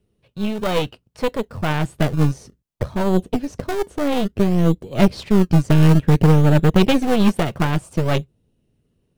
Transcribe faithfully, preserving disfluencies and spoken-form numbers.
you, like, took a class that was called, it was called, like, uh, extra design curriculum or whatever. They basically used that class to, like,